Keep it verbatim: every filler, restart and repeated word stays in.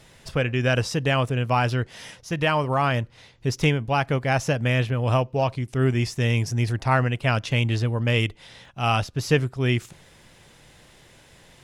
The way to do that is sit down with an advisor, sit down with Ryan. His team at Black Oak Asset Management will help walk you through these things and these retirement account changes that were made uh, specifically